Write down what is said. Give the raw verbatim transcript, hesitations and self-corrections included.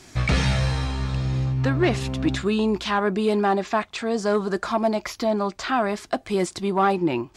The rift between Caribbean manufacturers over the common external tariff appears to be widening.